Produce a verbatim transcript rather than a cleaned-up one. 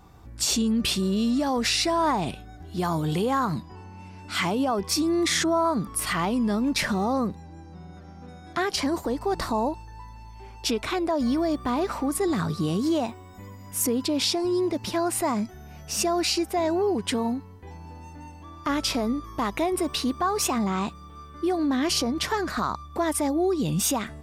青皮要晒要晾，还要经霜才能成。阿晨回过头，只看到一位白胡子老爷爷，随着声音的飘散，消失在雾中。阿晨把甘蔗皮剥下来，用麻绳串好，挂在屋檐下。